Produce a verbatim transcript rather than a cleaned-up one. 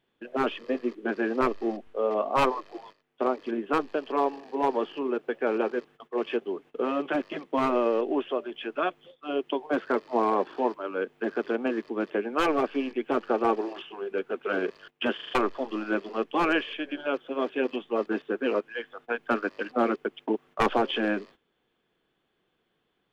veterinar și medic veterinar cu uh, armă, cu tranquilizant, pentru a lua măsurile pe care le avem în proceduri. Între timp, uh, ursul a decedat, uh, tocmesc acum formele de către medicul veterinar, va fi ridicat cadavrul ursului de către gestorul fondului de vânătoare și dimineața va fi adus la D S V, la Direcția Sanitară Veterinară, pentru a face